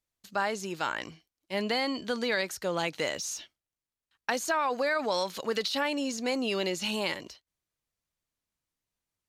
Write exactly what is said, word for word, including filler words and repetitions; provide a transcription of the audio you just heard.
by Zevon. And then the lyrics go like this. I saw a werewolf with a Chinese menu in his hand.